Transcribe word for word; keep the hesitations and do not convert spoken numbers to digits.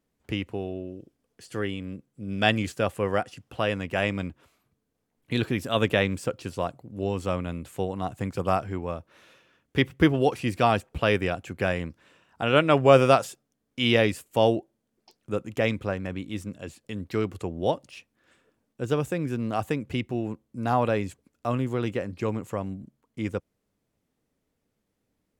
people stream menu stuff where we're actually playing the game. And you look at these other games such as like Warzone and Fortnite, things like that, who uh, people people watch these guys play the actual game. And I don't know whether that's E A's fault that the gameplay maybe isn't as enjoyable to watch as other things. And I think people nowadays only really get enjoyment from either